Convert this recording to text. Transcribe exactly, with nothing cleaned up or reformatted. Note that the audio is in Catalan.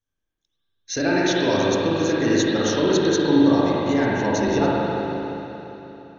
Seran excloses totes aquelles persones que es comprovi que han falsejat